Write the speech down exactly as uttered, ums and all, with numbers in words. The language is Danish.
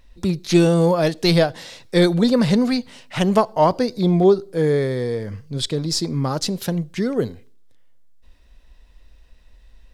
Bill Joe og alt det her. Uh, William Henry, han var oppe imod, uh, nu skal jeg lige se, Martin van Buren.